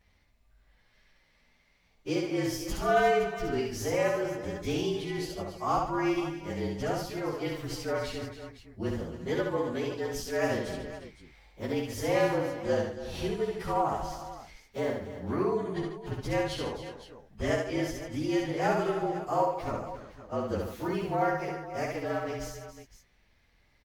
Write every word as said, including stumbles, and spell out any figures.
It is time to examine the dangers of operating an industrial infrastructure with a minimal maintenance strategy and examine the human cost and ruined potential that is the inevitable outcome of the free market economics